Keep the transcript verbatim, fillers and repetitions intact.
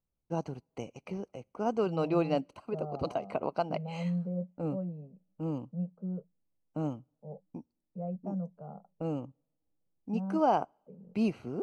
クアドルって、エク、エクアドルの料理なんて食べたことないからわかんない。南米っぽい肉を焼いたのか。うん。肉はビーフ？